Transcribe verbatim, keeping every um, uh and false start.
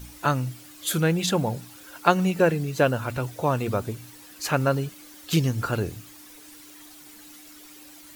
आं सुनायनि समाव आंनि गारिनि जानो हाथाव खहानि बागै साननानै गिनो ओंखारो।